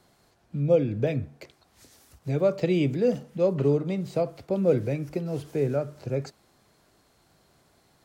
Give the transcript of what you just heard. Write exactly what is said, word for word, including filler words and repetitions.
Møllbenk. Det var trivelig da bror min satt på møllbenken og spela trekkspill.